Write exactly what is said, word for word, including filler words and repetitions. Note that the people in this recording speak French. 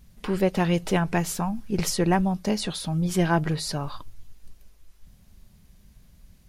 pouvait arrêter un passant, il se lamentait sur son misérable sort.